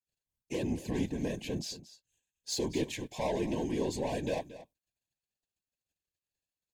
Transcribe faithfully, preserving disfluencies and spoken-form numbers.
in three dimensions. So get your polynomials lined up.